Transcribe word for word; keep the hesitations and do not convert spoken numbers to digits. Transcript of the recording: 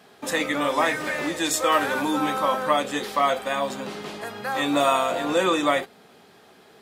Taking their life back. We just started a movement called Project five thousand, and uh, and literally like